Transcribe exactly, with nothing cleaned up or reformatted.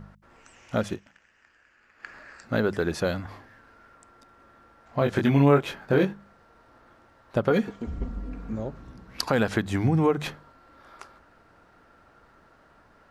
Ah si. Ah, il va te la laisser, rien. Oh, il fait du moonwalk, t'as vu? T'as pas vu? Non. Oh, il a fait du moonwalk.